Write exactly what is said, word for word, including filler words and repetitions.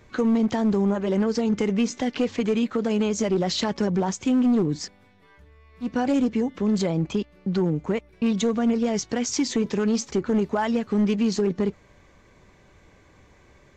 commentando una velenosa intervista che Federico Dainese ha rilasciato a Blasting News. I pareri più pungenti, dunque, il giovane li ha espressi sui tronisti con i quali ha condiviso il percorso